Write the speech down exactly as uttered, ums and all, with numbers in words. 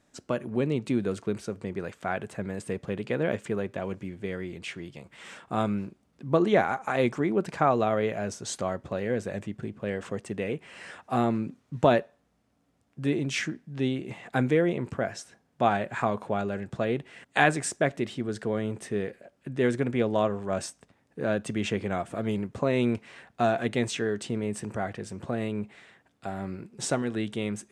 But when they do those glimpses of maybe like five to ten minutes they play together, I feel like that would be very intriguing. Um, but yeah, I, I agree with the Kyle Lowry as the star player, as the M V P player for today. Um, but the intru- the I'm very impressed by how Kawhi Leonard played. As expected, he was going to. There's going to be a lot of rust uh, to be shaken off. I mean, playing uh, against your teammates in practice and playing um, summer league games,